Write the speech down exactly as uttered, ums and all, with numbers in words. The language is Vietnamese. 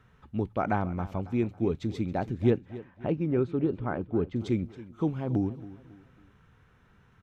Một tọa đàm mà phóng viên của chương trình đã thực hiện. Hãy ghi nhớ số điện thoại của chương trình không hai bốn